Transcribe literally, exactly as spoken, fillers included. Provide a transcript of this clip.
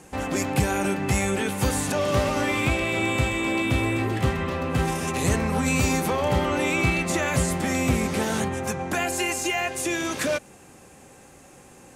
We got a beautiful story, and we've only just begun. The best is yet to come.